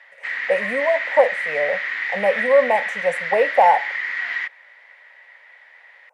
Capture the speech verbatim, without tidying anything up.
that you were put here and that you were meant to just wake up